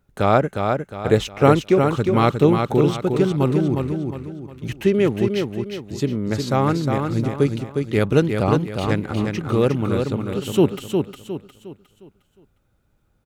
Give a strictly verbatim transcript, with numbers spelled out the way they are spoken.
کار restaurant کیو خدماتو کوٚرُس بہٕ دل ملوٗل یُتھُے مےٚ وُچھ زِ مےٚ سان مےٚ أنٛدۍ پٔکۍ ٹیبلن تام کھٮ۪ن انُن چھُ غٲر منظم تہٕ سوٚت۔